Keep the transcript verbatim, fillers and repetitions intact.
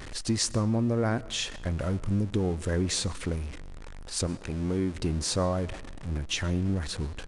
Placed his thumb on the latch and opened the door very softly. Something moved inside and a chain rattled.